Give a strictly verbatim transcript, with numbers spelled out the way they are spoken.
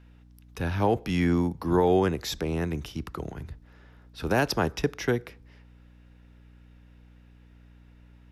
to help you grow and expand and keep going. So that's my tip trick.